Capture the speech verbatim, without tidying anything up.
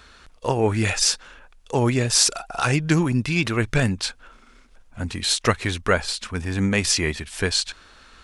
Oh, yes, oh, yes, I do indeed repent." And he struck his breast with his emaciated fist.